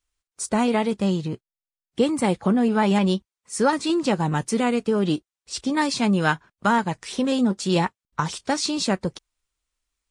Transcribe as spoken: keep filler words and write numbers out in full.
伝えられている。現在この岩屋に諏訪神社が祀られており、式内社には、バー学姫命や秋田神社と